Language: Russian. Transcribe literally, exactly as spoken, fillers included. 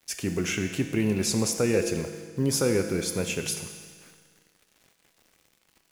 большевики приняли самостоятельно, не советуясь с начальством.